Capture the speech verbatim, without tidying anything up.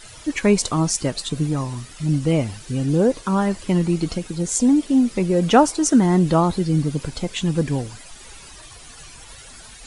retraced our steps to the yard, and there the alert eye of Kennedy detected a slinking figure just as a man darted into the protection of a doorway.